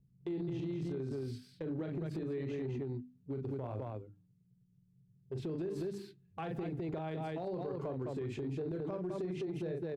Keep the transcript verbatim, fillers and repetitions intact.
in Jesus and reconciliation with the Father. And so this, this I think, guides all of our conversations, and they're conversations that